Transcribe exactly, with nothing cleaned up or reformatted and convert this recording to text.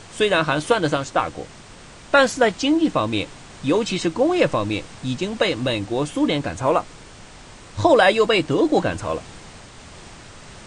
虽然还算得上是大国，但是在经济方面，尤其是工业方面，已经被美国、苏联赶超了，后来又被德国赶超了。